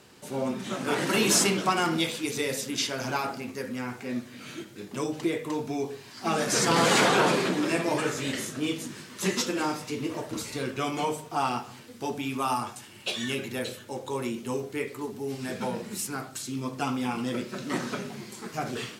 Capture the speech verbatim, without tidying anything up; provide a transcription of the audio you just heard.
Prý syn pana Měchýře slyšel hrát někde v nějakém doupě klubu, ale sám nemohl říct nic. Před čtrnácti dny opustil domov a pobývá někde v okolí doupě klubu, nebo snad přímo tam, já nevím. Tady.